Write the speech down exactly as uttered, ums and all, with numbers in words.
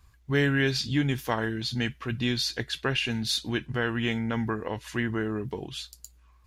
Various unifiers may produce expressions with varying number of free variables.